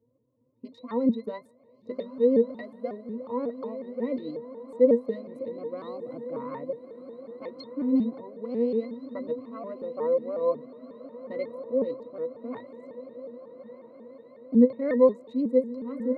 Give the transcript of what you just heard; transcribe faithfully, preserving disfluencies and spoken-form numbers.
He challenges us to behave as though we are already citizens in the realm of God by turning away from the powers of our world that exploit or oppress. In the parables, Jesus taught us